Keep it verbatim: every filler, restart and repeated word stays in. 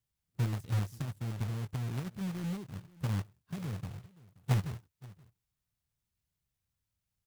is a software developer working remotely from Hyderabad, India.